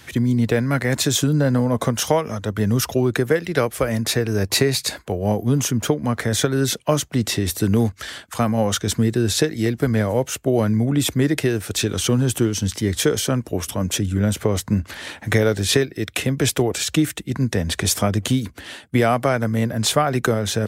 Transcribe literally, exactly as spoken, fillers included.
Epidemien i Danmark er tilsyneladende under kontrol, og der bliver nu skruet gevaldigt op for antallet af test. Borgere uden symptomer kan således også blive testet nu. Fremover skal smittede selv hjælpe med at opspore en mulig smittekæde, fortæller Sundhedsstyrelsens direktør Søren Brostrøm til Jyllandsposten. Han kalder det selv et kæmpestort skift i den danske strategi. Vi arbejder med en ansvarliggørelse af